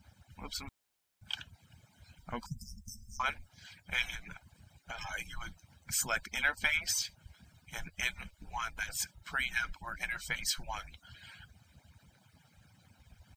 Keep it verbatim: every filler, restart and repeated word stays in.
Whoops. I'm one, and uh, you would select interface, and in one that's preamp or interface one.